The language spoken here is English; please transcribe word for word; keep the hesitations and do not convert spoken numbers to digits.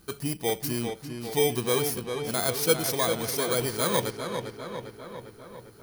the people to full devotion. And I've said this a lot, I'm going to say it right here. I love it. I love it. I love it. I love it.